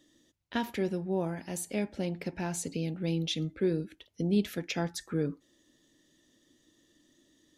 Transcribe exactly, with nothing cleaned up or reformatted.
After the war, as airplane capacity and range improved, the need for charts grew.